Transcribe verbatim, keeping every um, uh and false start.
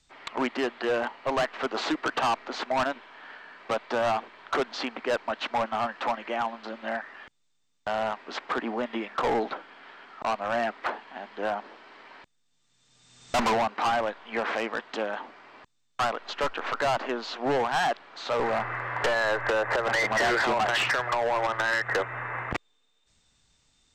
We did uh, elect for the super top this morning, but uh, couldn't seem to get much more than one hundred twenty gallons in there. Uh, it was pretty windy and cold on the ramp, and uh, number one pilot, your favorite uh, pilot instructor, forgot his wool hat, so uh, yeah, the seven eight two Halifax Terminal one one nine two.